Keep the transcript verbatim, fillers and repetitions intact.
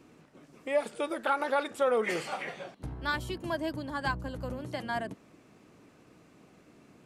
हे असतं तर कानाखाली चढवले. नाशिकमध्ये गुन्हा दाखल करून त्यांना